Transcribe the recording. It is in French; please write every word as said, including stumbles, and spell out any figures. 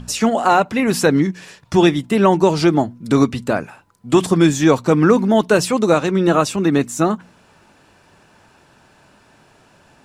a appelé le SAMU pour éviter l'engorgement de l'hôpital. D'autres mesures comme l'augmentation de la rémunération des médecins